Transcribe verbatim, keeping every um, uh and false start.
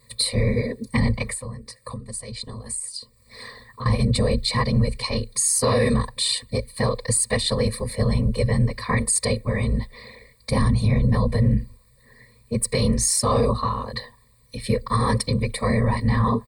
to and an excellent conversationalist. I enjoyed chatting with Kate so much. It felt especially fulfilling given the current state we're in down here in Melbourne. It's been so hard. If you aren't in Victoria right now,